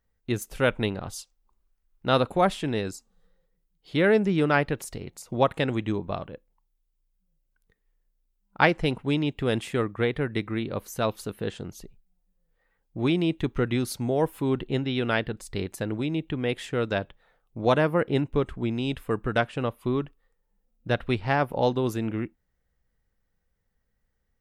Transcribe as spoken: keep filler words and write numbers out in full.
is threatening us. Now the question is, here in the United States, what can we do about it? I think we need to ensure greater degree of self-sufficiency. We need to produce more food in the United States, and we need to make sure that whatever input we need for production of food, that we have all those ingredients.